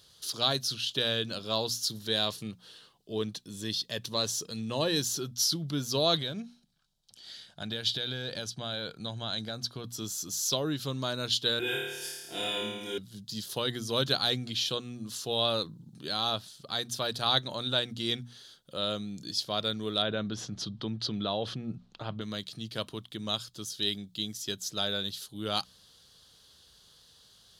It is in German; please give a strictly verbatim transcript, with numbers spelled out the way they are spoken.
freizustellen, rauszuwerfen und sich etwas Neues zu besorgen. An der Stelle erstmal nochmal ein ganz kurzes Sorry von meiner Stelle. Ähm, die Folge sollte eigentlich schon vor ja, ein, zwei Tagen online gehen. Ähm, ich war da nur leider ein bisschen zu dumm zum Laufen, habe mir mein Knie kaputt gemacht, deswegen ging es jetzt leider nicht früher.